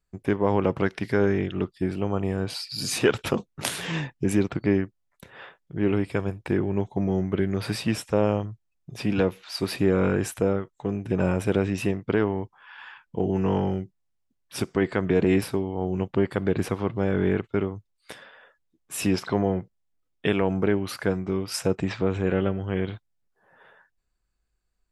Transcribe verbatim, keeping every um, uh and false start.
bajo la práctica de lo que es la humanidad, es cierto. Es cierto que biológicamente uno como hombre, no sé si está, si la sociedad está condenada a ser así siempre o, o uno se puede cambiar eso o uno puede cambiar esa forma de ver, pero si es como el hombre buscando satisfacer a la mujer